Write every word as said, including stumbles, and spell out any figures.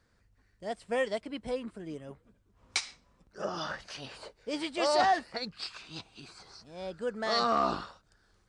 That's very, that could be painful, you know. Oh, jeez. Is it yourself? Oh, thank Jesus. Yeah, good man. Oh.